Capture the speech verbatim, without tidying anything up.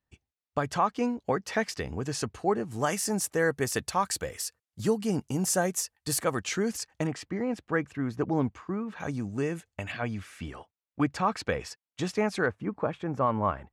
By talking or texting with a supportive licensed therapist at Talkspace, you'll gain insights, discover truths, and experience breakthroughs that will improve how you live and how you feel. With Talkspace, just answer a few questions online